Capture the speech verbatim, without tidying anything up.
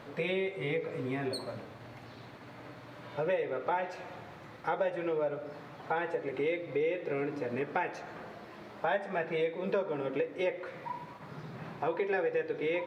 તે એક અહીંયા લખવાનું. હવે આવ્યા પાંચ, આ બાજુનો વારો પાંચ એટલે કે એક બે ત્રણ ચાર ને પાંચ. પાંચમાંથી એક ઊંધો ગણો એટલે એક. આવું કેટલા વધ્યા તો કે એક